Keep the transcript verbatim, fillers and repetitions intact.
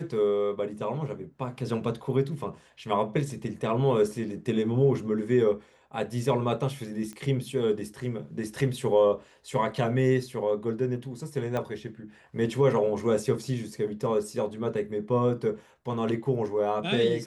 euh, bah, littéralement, j'avais pas, quasiment pas de cours et tout. Enfin, je me rappelle, c'était littéralement, euh, c'était les moments où je me levais euh, à dix heures le matin, je faisais des streams sur, euh, des streams, des streams sur, euh, sur Akame, sur euh, Golden et tout. Ça, c'était l'année après, je sais plus. Mais tu vois, genre, on jouait à Sea of Thieves jusqu'à huit heures, six heures du mat avec mes potes. Pendant les cours, on jouait à Ah oui, Apex.